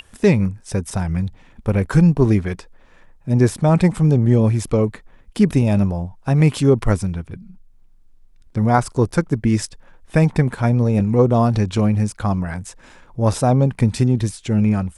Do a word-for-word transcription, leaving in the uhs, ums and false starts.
thing," said Simon, but I couldn't believe it. And dismounting from the mule, he spoke, "Keep the animal. I make you a present of it." The rascal took the beast, thanked him kindly, and rode on to join his comrades, while Simon continued his journey on foot.